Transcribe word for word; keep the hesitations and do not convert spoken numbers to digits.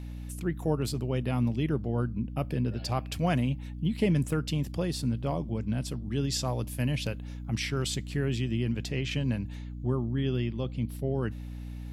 three quarters of the way down the leaderboard and up into right. the top twenty. You came in thirteenth place in the Dogwood, and that's a really solid finish that I'm sure secures you the invitation, and we're really looking forward